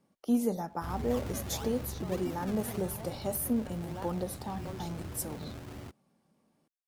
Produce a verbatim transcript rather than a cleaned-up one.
Gisela Babel ist stets über die Landesliste Hessen in den Bundestag eingezogen.